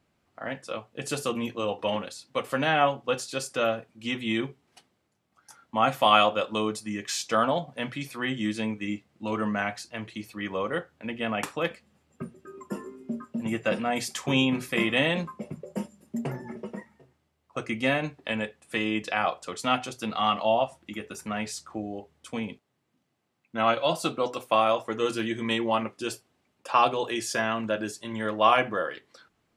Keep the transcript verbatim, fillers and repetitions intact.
All right, so it's just a neat little bonus. But for now, let's just uh, give you my file that loads the external M P three using the LoaderMax M P three loader. And again, I click, and you get that nice tween fade in. Click again, and it fades out. So it's not just an on-off, you get this nice, cool tween. Now I also built a file for those of you who may want to just toggle a sound that is in your library.